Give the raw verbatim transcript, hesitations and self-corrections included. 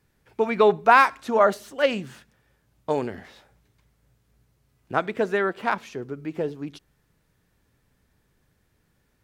But we go back to our slave owners. Not because they were captured, but because we